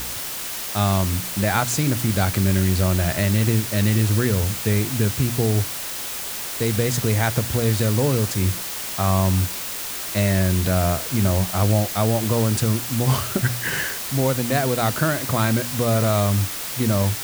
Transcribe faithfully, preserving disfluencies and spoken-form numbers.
Um, I've seen a few documentaries on that, and it is and it is real. They the people they basically have to pledge their loyalty. Um, and uh, you know, I won't I won't go into more more than that with our current climate, but um, you know,